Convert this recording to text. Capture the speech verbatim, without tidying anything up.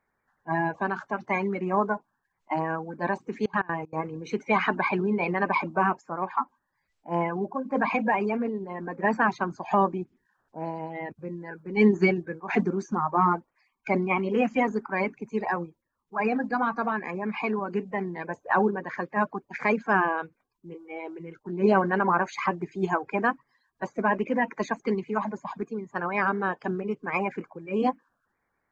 آه، فانا اخترت علم رياضه. آه، ودرست فيها، يعني مشيت فيها حبه حلوين لان انا بحبها بصراحه. آه، وكنت بحب ايام المدرسه عشان صحابي. آه، بن- بننزل بنروح الدروس مع بعض. كان يعني ليا فيها ذكريات كتير قوي. وايام الجامعه طبعا ايام حلوه جدا، بس اول ما دخلتها كنت خايفه من من الكليه وان انا ما اعرفش حد فيها وكده. بس بعد كده اكتشفت ان في واحده صاحبتي من ثانويه عامه كملت معايا في الكليه،